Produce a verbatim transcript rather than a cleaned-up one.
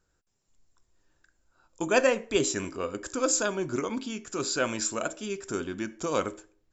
угадай песенку кто самый громкий кто самый сладкий кто любит торт